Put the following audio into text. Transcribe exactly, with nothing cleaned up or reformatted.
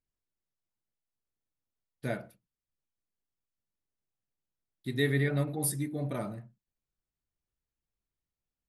Certo. Que deveria não conseguir comprar, né?